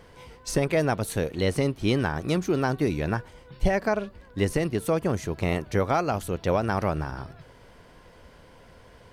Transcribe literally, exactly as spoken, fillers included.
생계 나버스 레센티 나 냠슈 난되여나 태가르 레센티 조용 슈켄 저가라서 저와 나로나